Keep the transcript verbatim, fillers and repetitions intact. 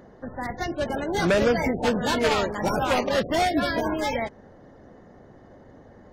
Tanto dalla mia ma non si sentire la tua presenza.